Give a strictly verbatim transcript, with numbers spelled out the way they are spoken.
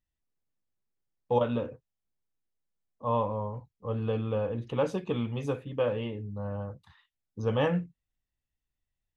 هو ال اه اه ال- ال- الكلاسيك الميزة فيه بقى ايه، ان زمان